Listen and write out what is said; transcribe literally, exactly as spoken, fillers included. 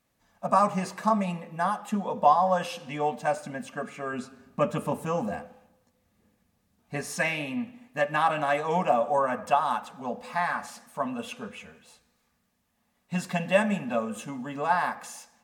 about his coming not to abolish the Old Testament scriptures, but to fulfill them. His saying that not an iota or a dot will pass from the scriptures. His condemning those who relax